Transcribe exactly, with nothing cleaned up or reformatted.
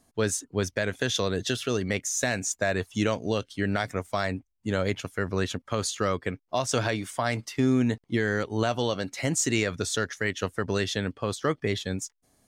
was was beneficial. And it just really makes sense that if you don't look, you're not going to find, you know, atrial fibrillation post-stroke, and also how you fine tune your level of intensity of the search for atrial fibrillation in post-stroke patients